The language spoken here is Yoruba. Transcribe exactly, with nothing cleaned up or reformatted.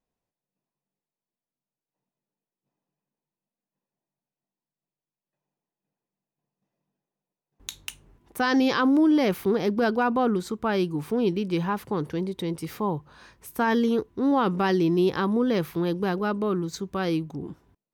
Ta ni amúlẹ̀ fún ẹgbẹ́ agbábọ́ọ̀lù Super Eagles fún ìdíje AFCON twenty twenty-four? Sterling Nwabali ni amúlẹ̀ fún ẹgbẹ́ agbábọ́ọ̀lù Super Eagles.